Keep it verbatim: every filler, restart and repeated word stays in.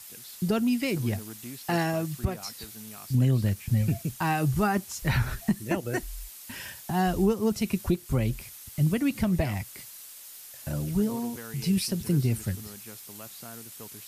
Dormivedia. Uh, but nailed it. Nailed it. Uh, but nailed it. Uh, we'll we'll take a quick break, and when we come back, uh, we'll do something different.